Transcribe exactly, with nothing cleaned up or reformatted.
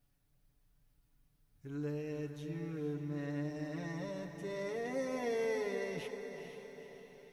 Legge me te